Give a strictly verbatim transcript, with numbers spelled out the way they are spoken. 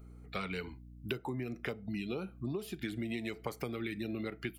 Далее. Документ Кабмина вносит изменения в постановление номер пятьсот